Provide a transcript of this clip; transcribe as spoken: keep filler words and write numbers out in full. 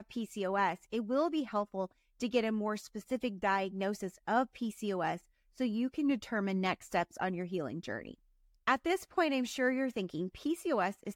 P C O S, it will be helpful to get a more specific diagnosis of P C O S so you can determine next steps on your healing journey. At this point, I'm sure you're thinking P C O S is